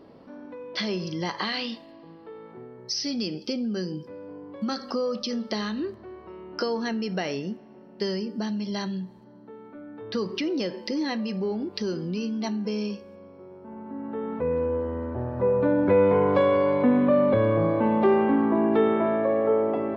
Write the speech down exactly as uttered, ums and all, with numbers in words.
Thầy là ai? Suy niệm tin mừng Marco chương tám, câu hai mươi bảy tới ba mươi lăm, thuộc Chủ nhật thứ hai mươi bốn thường niên năm B.